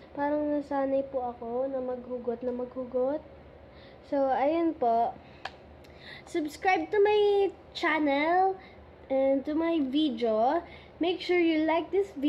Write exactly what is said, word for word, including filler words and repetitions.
Parang nasanay po ako na maghugot na maghugot. So, ayun po. Subscribe to my channel and to my video. Make sure you like this video.